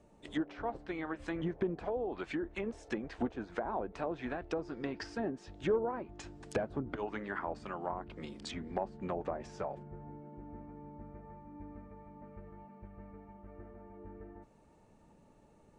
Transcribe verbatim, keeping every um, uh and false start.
You're trusting everything you've been told. If your instinct, which is valid, tells you that doesn't make sense, you're right. That's what building your house in a rock means. You must know thyself.